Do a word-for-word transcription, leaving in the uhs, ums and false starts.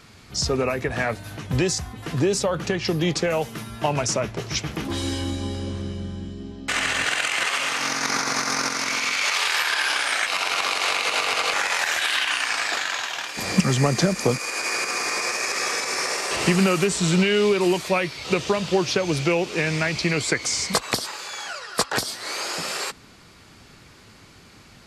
so that I can have this, this architectural detail on my side porch. There's my template. Even though this is new, it'll look like the front porch that was built in nineteen oh six.